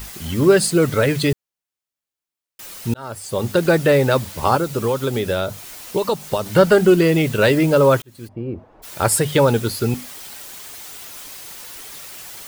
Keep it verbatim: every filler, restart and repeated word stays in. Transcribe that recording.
యుఎస్లో డ్రైవ్ చేసి నా సొంత గడ్డ అయిన భారత్ రోడ్ల మీద ఒక పద్ధతంటూ లేని డ్రైవింగ్ అలవాట్లు చూసి అసహ్యం అనిపిస్తుంది.